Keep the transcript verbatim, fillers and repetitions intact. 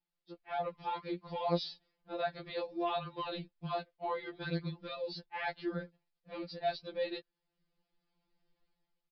out-of-pocket costs. Now, that could be a lot of money, but are your medical bills accurate? You know, it's estimated